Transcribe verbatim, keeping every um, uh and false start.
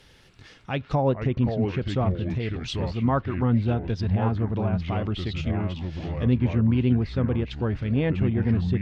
I call it taking some chips off the table. As the market runs up, as it has over the last five or six years, I think as you're meeting with somebody at Square Financial, you're going to sit